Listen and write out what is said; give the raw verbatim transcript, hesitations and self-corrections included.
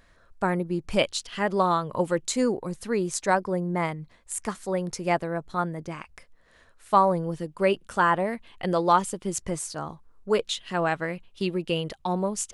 Barnaby pitched headlong over two or three struggling men scuffling together upon the deck, falling with a great clatter and the loss of his pistol, which, however, he regained almost